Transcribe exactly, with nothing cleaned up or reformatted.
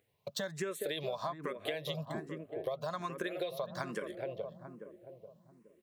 ଆଚାର୍ଯ୍ୟ ଶ୍ରୀ ମହାପ୍ରଜ୍ଞାଜୀଙ୍କୁ ପ୍ରଧାନମନ୍ତ୍ରୀଙ୍କ ଶ୍ରଦ୍ଧାଞ୍ଜଳି।